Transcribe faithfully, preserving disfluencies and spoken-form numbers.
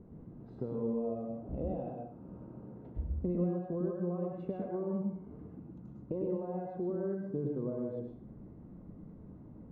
So, uh, yeah. Any last words in the live chat room? Any last words? There's the live